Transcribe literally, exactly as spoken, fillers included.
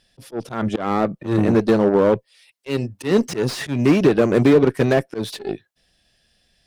full-time job in, mm. in the dental world, and dentists who needed them, and be able to connect those two.